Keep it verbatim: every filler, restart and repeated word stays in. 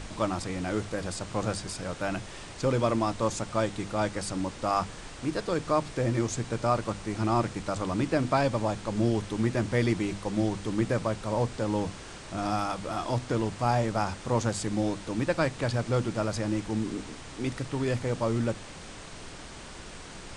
mukana siinä yhteisessä prosessissa, joten se oli varmaan tuossa kaikki kaikessa, mutta mitä toi kapteenius sitten tarkoitti ihan arkitasolla? Miten päivä vaikka muuttui, miten peliviikko muuttui, miten vaikka ottelu, ää, ottelupäivä, prosessi muuttui? Mitä kaikkea sieltä löytyi tällaisia, niin kuin, mitkä tuli ehkä jopa yllät,